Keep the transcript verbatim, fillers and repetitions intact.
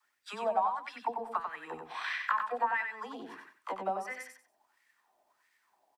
you and all the people who follow you. After that I will leave. Then Moses